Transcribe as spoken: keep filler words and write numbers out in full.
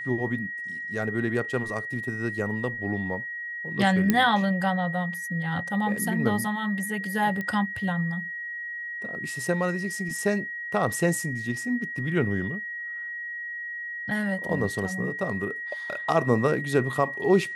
bir hobi, yani böyle bir yapacağımız aktivitede de yanında bulunmam. Onu da Yani ne söyleyeyim. alıngan adamsın ya. Tamam Ben sen de o bilmem. zaman bize güzel bir kamp planla. Tamam işte sen bana diyeceksin ki sen tamam sensin diyeceksin. Bitti, biliyorsun huyumu. Evet Ondan evet sonrasında tamam. da tamamdır. Ardından da güzel bir kamp. O iş